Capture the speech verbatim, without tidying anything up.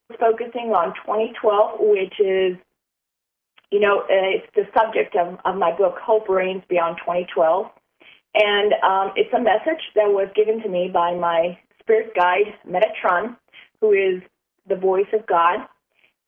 focusing on twenty twelve, which is, you know, it's the subject of, of my book, Hope Reigns Beyond twenty twelve. And um, it's a message that was given to me by my spirit guide, Metatron, who is the voice of God.